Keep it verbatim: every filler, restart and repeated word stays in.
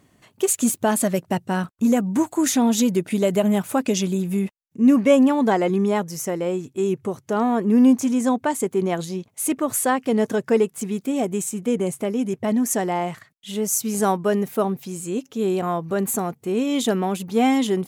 Qu'est-ce qui se passe avec papa? Il a beaucoup changé depuis la dernière fois que je l'ai vu. Nous baignons dans la lumière du soleil et pourtant, nous n'utilisons pas cette énergie. C'est pour ça que notre collectivité a décidé d'installer des panneaux solaires. Je suis en bonne forme physique et en bonne santé, je mange bien, je ne